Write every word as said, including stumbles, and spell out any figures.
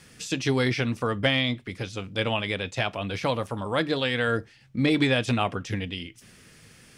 situation for a bank because of, they don't want to get a tap on the shoulder from a regulator, maybe that's an opportunity.